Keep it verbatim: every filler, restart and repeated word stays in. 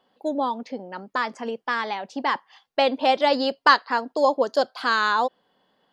กูมองถึงน้ำตาลชลิตาแล้วที่แบบเป็นเพชรระยิบปักทั้งตัวหัวจดเท้า